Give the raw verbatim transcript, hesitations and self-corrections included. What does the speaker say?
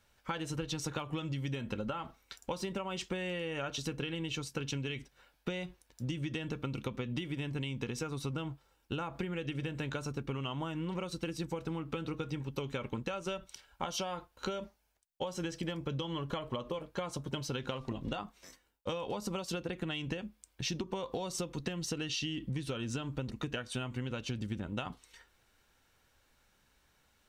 Haideți să trecem să calculăm dividendele, da? O să intrăm aici pe aceste trei linii și o să trecem direct pe dividende, pentru că pe dividende ne interesează. O să dăm la primele dividende încasate pe luna mai. Nu vreau să te rețin foarte mult pentru că timpul tău chiar contează, așa că o să deschidem pe domnul calculator ca să putem să le calculăm, da? O să vreau să le trec înainte și după o să putem să le și vizualizăm pentru câte acțiuni am primit acel dividend, da?